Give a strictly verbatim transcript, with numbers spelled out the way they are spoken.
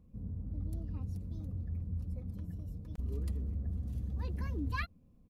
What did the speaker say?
It has pink. So this is pink. We're going down.